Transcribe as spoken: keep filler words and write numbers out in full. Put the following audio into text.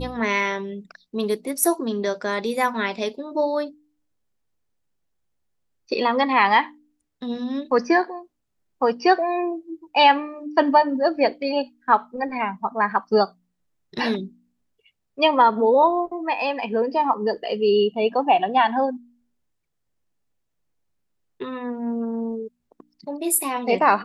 Nhưng mà mình được tiếp xúc, mình được ờ, đi ra ngoài thấy cũng vui. Chị làm ngân hàng á? Ừ. Hồi trước hồi trước em phân vân giữa việc đi học ngân hàng hoặc là học dược, Ừ. nhưng mà bố mẹ em lại hướng cho em học dược tại vì thấy có vẻ nó nhàn hơn. Ừm, không biết sao nhỉ. Thấy bảo